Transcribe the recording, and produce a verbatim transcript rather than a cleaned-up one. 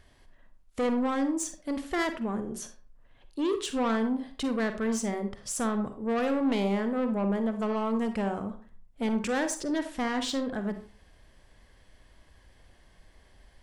thin ones and fat ones, each one to represent some royal man or woman of the long ago, and dressed in a fashion of a